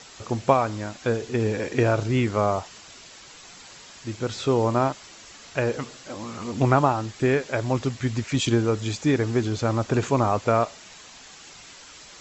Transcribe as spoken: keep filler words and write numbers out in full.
compagna e, e, e arriva di persona, è, un, un amante è molto più difficile da gestire, invece se è una telefonata